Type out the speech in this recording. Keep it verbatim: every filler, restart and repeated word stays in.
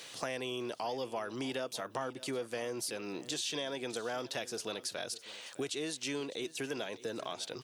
planning all of our meetups, our barbecue events, and just shenanigans around Texas Linux Fest, which is June eighth through the ninth in Austin.